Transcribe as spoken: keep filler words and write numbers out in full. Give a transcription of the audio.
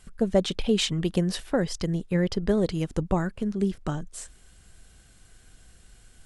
work of vegetation begins first in the irritability of the bark and leaf buds.